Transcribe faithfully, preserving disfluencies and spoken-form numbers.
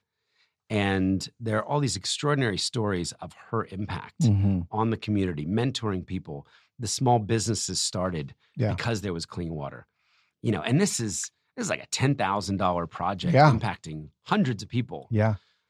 And there are all these extraordinary stories of her impact mm-hmm. on the community, mentoring people. The small businesses started yeah. because there was clean water. You know, and this is this is like a ten thousand dollars project yeah. impacting hundreds of people. Yeah.